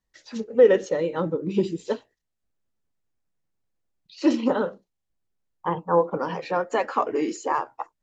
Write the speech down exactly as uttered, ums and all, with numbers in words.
就为了钱也要努力一下，是这样。哎，那我可能还是要再考虑一下吧。